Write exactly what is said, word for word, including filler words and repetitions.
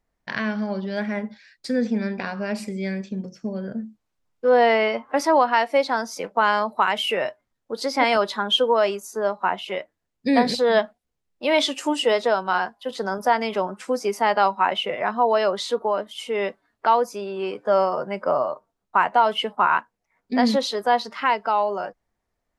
爱好，我觉得还真的挺能打发时间的，挺不错的。对，而且我还非常喜欢滑雪。我之前有尝试过一次滑雪，但嗯是因为是初学者嘛，就只能在那种初级赛道滑雪。然后我有试过去高级的那个滑道去滑，但嗯是实在是太高了，